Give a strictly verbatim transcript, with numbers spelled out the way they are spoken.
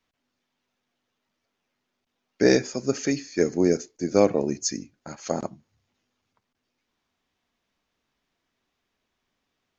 Beth oedd y ffeithiau fwyaf diddorol i ti, a pham?